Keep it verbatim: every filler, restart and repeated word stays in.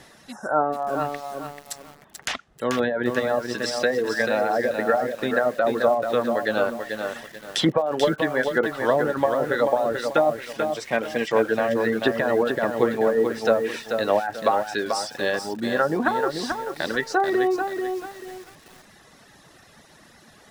Um, don't really have anything else to say. We're gonna. I got the garage cleaned up. That was awesome. We're gonna. We're gonna keep on working. We have to go to Corona tomorrow, pick up all our stuff, and just kind of finish organizing. Just kind of work on putting away the stuff in the last boxes, and we'll be in our new house. Kind of exciting.